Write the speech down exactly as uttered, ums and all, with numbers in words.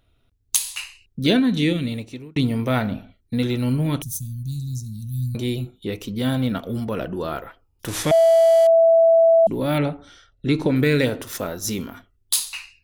Jana jioni nikirudi nyumbani, nilinunua tufaa mbili zenye rangi ya kijani na umbo la duara. Tufaa duara liko mbele ya tufaa zima.